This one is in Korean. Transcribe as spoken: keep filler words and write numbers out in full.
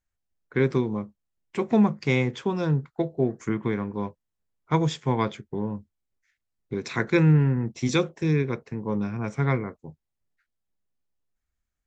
그래도 막 조그맣게 초는 꽂고 불고 이런 거 하고 싶어 가지고 그 작은 디저트 같은 거는 하나 사 가려고.